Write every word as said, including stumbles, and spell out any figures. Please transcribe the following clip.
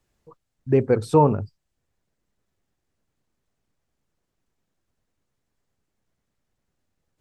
de personas.